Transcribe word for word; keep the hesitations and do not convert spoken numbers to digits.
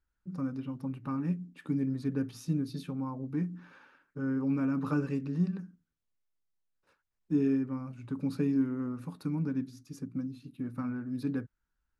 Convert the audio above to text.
T'en as déjà entendu parler. Tu connais le musée de la piscine aussi, sûrement à Roubaix. Euh, on a la braderie de Lille. Et ben, je te conseille euh, fortement d'aller visiter cette magnifique, euh, enfin, le, le musée de la piscine.